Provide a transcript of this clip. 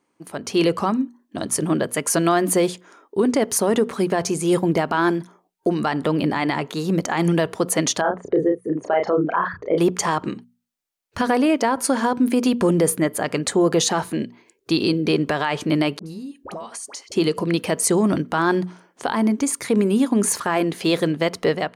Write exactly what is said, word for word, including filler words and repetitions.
von Telekom neunzehnhundertsechsundneunzig und der Pseudoprivatisierung der Bahn, Umwandlung in eine A G mit hundert Prozent Staatsbesitz in zweitausendacht erlebt haben. Parallel dazu haben wir die Bundesnetzagentur geschaffen, die in den Bereichen Energie, Post, Telekommunikation und Bahn für einen diskriminierungsfreien, fairen Wettbewerb